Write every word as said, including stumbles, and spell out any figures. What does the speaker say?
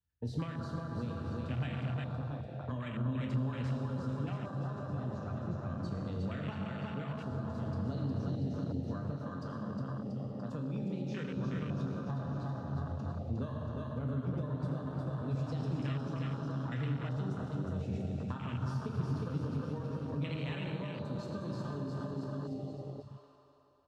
The smart, smart, wait, wait, to hide, to hide. All right, we're moving into more S words. No, that's why we made sure that we're going to go, wherever you go, if she's asking down, are there any questions? Hop on, stick his, stick his, we're getting out of the world to expose